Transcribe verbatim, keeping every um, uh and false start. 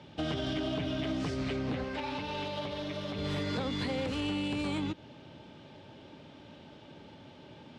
No pain.